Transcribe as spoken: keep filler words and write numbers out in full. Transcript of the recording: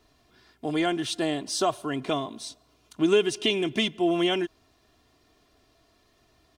when we understand suffering comes. We live as kingdom people when we understand